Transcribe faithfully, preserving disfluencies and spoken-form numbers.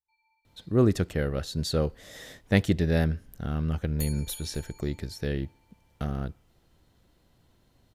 really took care of us. And so thank you to them. Uh, I'm not going to name them specifically because they uh,